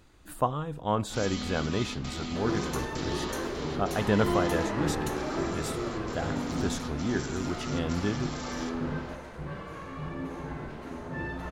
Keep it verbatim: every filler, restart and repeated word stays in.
Five on-site examinations of mortgage brokers uh, identified as risky this that fiscal year, which ended